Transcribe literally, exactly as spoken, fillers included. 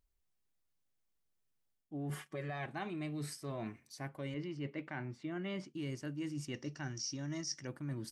Uf, pues la verdad a mí me gustó. Sacó diecisiete canciones y de esas diecisiete canciones creo que me